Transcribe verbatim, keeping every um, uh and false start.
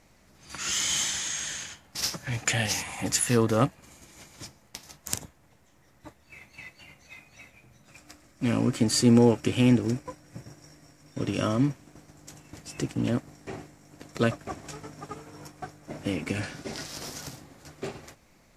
Okay, it's filled up. Now we can see more of the handle or the arm sticking out. Black. There you go.